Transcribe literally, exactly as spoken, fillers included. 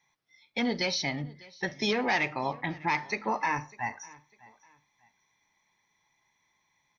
In addition, the theoretical and practical aspects